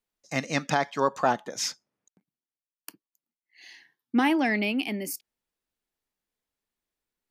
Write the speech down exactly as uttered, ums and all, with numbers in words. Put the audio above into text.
and impact your practice? My learning in this